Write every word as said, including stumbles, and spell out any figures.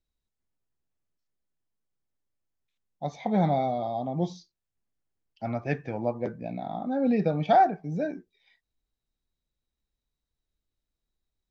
اصحابي انا انا بص، انا تعبت والله بجد، يعني هنعمل ايه؟ ده مش عارف ازاي.